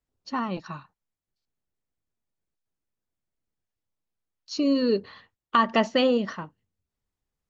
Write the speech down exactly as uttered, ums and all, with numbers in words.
ใช่ค่ะชื่ออากาเซ่ค่ะ